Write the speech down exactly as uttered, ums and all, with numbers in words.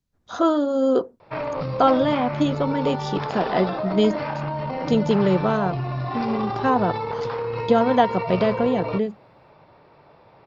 คือตอนแรกพี่ก็ไม่ได้คิดค่ะอันนี้จริงๆเลยว่าอืมถ้าแบบย้อนเวลากลับไปได้ก็อยากเลือก